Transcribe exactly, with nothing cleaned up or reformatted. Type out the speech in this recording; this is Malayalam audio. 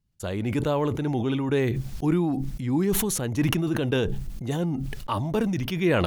സൈനിക താവളത്തിന് മുകളിലൂടെ ഒരു യു. എഫ്. ഒ സഞ്ചരിക്കുന്നത് കണ്ട് ഞാൻ അമ്പരന്നിരിക്കുകയാണ്.